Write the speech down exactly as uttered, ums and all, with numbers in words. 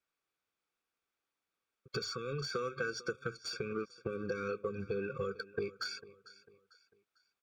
The song served as the fifth single from the album Hill Earthquakes.